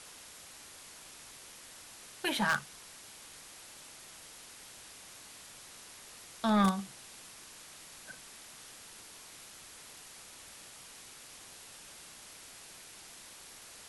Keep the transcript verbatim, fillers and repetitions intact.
为啥？嗯